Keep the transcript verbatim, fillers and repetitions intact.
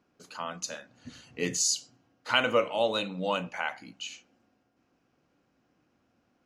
content. It's kind of an all-in-one package.